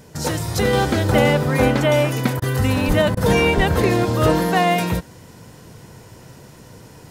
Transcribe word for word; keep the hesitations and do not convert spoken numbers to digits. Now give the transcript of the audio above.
Just children every day need a cleaner, pure buffet.